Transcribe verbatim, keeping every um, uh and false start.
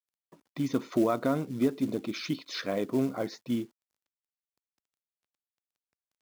Dieser Vorgang wird in der Geschichtsschreibung als die